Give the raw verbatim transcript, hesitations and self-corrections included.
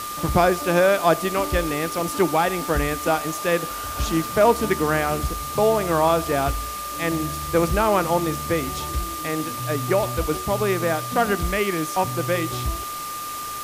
Proposed to her. I did not get an answer. I'm still waiting for an answer. Instead, she fell to the ground, bawling her eyes out, and there was no one on this beach. And a yacht that was probably about two hundred metres off the beach